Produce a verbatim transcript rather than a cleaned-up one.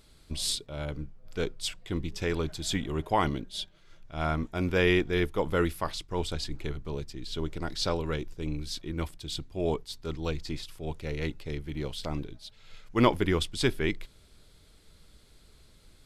um, that can be tailored to suit your requirements. Um, and they, they've got very fast processing capabilities, so we can accelerate things enough to support the latest four K, eight K video standards. We're not video specific.